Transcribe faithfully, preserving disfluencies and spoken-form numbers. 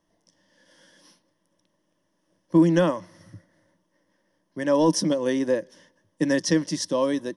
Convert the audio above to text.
But we know, we know ultimately that in the nativity story that